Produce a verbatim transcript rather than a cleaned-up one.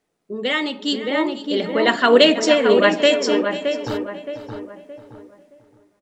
Un gran equipo, de la Escuela Jauretxe, de Ugarteche.